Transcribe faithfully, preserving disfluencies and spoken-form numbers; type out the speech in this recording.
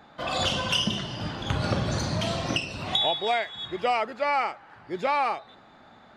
All black. Good job, good job, good job.